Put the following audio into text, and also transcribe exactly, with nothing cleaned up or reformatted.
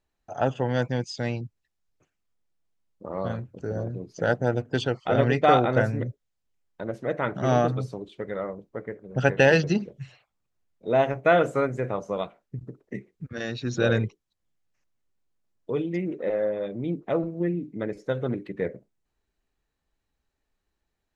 ألف وأربعمية واتنين وتسعين. اه كانت آه، ألف وتسعمية واتنين وتسعين. ساعتها اللي اكتشف انا كنت أمريكا ع- انا سم... وكان. انا سمعت عن كولومبوس آه بس ما كنتش فاكر اه مش فاكر ما كانت خدتهاش امتى دي. بالظبط. لا خدتها بس انا نسيتها بصراحه. ماشي اسأل أنت. طيب قول لي آه مين اول من استخدم الكتابه؟